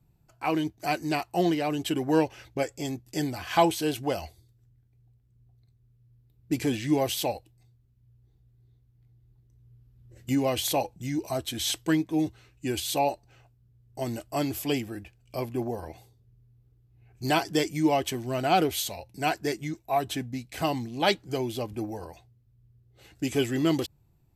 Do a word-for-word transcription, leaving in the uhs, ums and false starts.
out in uh, not only out into the world, but in, in the house as well. Because you are salt. You are salt. You are to sprinkle your salt on the unflavored of the world. Not that you are to run out of salt. Not that you are to become like those of the world. Because remember,